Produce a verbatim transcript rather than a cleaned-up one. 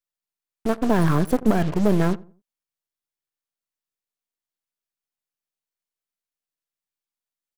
Nó có đòi hỏi sức bền của mình không?